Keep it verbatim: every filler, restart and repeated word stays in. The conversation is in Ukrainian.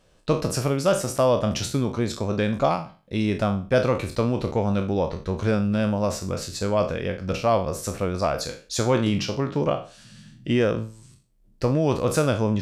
Тобто цифровізація стала там частиною українського ДНК, і там п'ять років тому такого не було. Тобто Україна не могла себе асоціювати як держава з цифровізацією. Сьогодні інша культура. І тому оце найголовніше.